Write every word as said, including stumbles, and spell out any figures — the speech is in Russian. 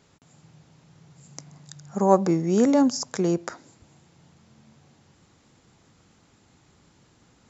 робби уильямс клип